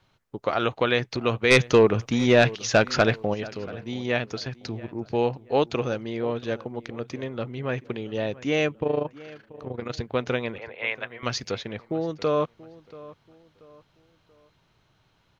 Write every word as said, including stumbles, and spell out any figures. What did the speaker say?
a los cuales tú los ves todos los días, quizás sales con ellos todos los días, entonces tus grupos, otros de amigos, ya como que no tienen la misma disponibilidad de tiempo, como que no se encuentran en, en- en las mismas situaciones juntos.